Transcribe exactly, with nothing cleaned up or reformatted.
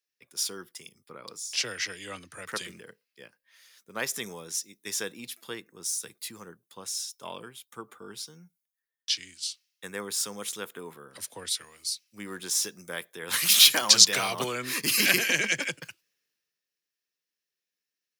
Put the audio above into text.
like the serve team, but I was sure, sure. You're on the prep prepping team there. Yeah. The nice thing was they said each plate was like two hundred plus dollars per person. Jeez. And there was so much left over. Of course there was. We were just sitting back there like chowing just down. Just gobbling.